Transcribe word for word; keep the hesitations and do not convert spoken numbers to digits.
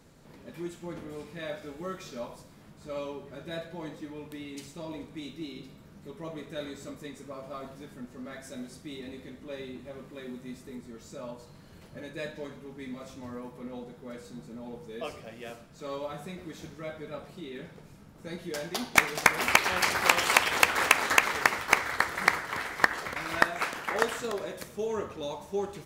at which point we will have the workshops. So at that point you will be installing P D. He'll probably tell you some things about how it's different from Max M S P, and you can play, have a play with these things yourselves. And at that point it will be much more open, all the questions and all of this. Okay, yeah. So I think we should wrap it up here. Thank you, Andy. Uh, also at four o'clock, four to